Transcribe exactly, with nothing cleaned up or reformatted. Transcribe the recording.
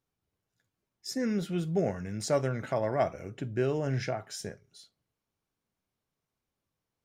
Sims was born in southern Colorado to Bill and Jacques Sims.